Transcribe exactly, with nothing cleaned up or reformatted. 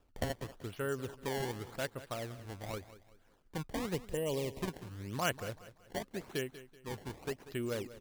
pulpits preserve the soul of the sacrifices of life. Compare the parallel teachings in Micah, chapter six, verses six to eight.